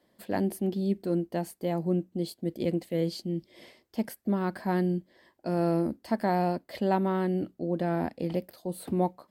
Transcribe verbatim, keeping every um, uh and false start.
Pflanzen gibt und dass der Hund nicht mit irgendwelchen Textmarkern, äh, Tackerklammern oder Elektrosmog